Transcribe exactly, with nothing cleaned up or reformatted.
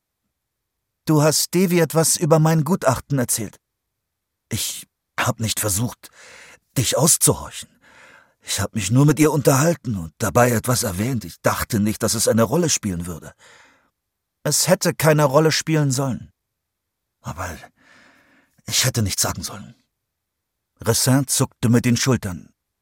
»Du hast Devi etwas über mein Gutachten erzählt.« »Ich hab nicht versucht, dich auszuhorchen. Ich hab mich nur mit ihr unterhalten und dabei etwas erwähnt. Ich dachte nicht, dass es eine Rolle spielen würde.« »Es hätte keine Rolle spielen sollen.« »Aber ich hätte nichts sagen sollen.« Ressin zuckte mit den Schultern.